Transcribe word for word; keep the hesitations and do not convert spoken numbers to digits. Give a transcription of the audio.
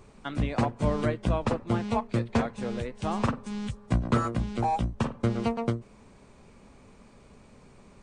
I'm the operator with my pocket calculator.